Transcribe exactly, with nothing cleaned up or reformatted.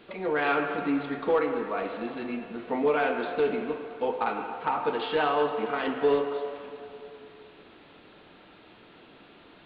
Looking around for these recording devices, and he, from what I understood, he looked on top of the shelves, behind books.